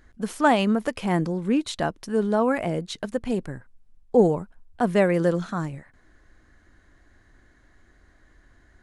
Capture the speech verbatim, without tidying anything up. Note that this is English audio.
The flame of the candle reached up to the lower edge of the paper, or a very little higher.